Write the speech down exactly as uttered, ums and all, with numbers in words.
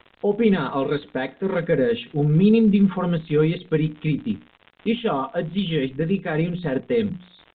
Opinar al respecte requereix un mínim d'informació i esperit crític, i això exigeix dedicar-hi un cert temps.